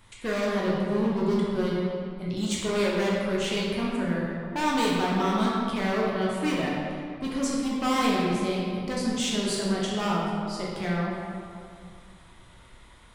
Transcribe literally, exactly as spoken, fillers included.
Carol had a blue wooled hood, and each boy a red crocheted comforter, all made by Mama, Carol, and Elfrida, because if you buy everything, it doesn't show so much love, said Carol.